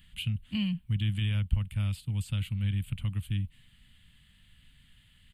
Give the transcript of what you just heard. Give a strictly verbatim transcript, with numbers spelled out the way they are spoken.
Mm. We do video, podcast, or social media photography.